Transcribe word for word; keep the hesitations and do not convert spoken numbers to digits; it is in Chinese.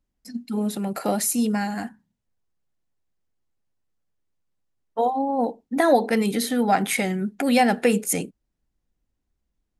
是读什么科系吗？哦，那我跟你就是完全不一样的背景。